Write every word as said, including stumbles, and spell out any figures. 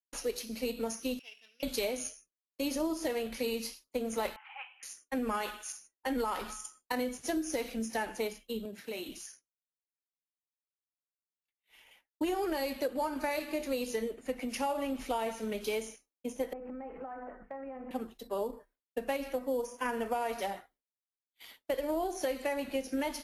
which include mosquitoes and midges, these also include things like ticks and mites and lice, and in some circumstances even fleas. We all know that one very good reason for controlling flies and midges is that they can make life very uncomfortable for both the horse and the rider. But there are also very good medical